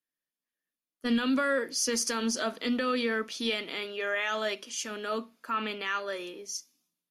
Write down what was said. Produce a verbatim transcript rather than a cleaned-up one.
The number systems of Indo-European and Uralic show no commonalities.